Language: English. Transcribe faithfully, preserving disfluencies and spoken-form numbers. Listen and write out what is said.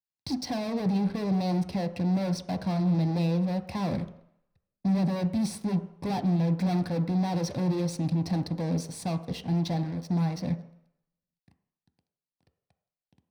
To tell whether you hurt a man's character most by calling him a knave or a coward, and whether a beastly glutton or drunkard be not as odious and contemptible as a selfish, ungenerous miser.